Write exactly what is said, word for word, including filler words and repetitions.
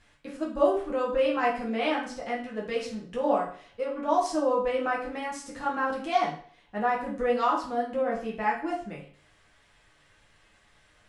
If the boat would obey my commands to enter the basement door, it would also obey my commands to come out again, and I could bring Ozma and Dorothy back with me.